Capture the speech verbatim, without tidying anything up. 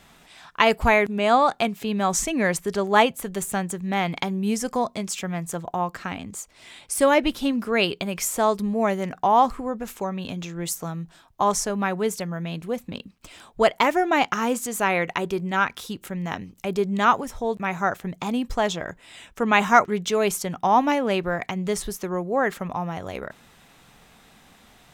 I acquired male and female singers, the delights of the sons of men, and musical instruments of all kinds. So I became great and excelled more than all who were before me in Jerusalem. Also my wisdom remained with me. Whatever my eyes desired, I did not keep from them. I did not withhold my heart from any pleasure, for my heart rejoiced in all my labor, and this was the reward from all my labor.